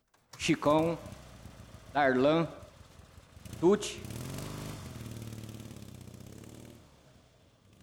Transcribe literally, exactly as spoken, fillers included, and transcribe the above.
Chicão, Darlan, Tuti.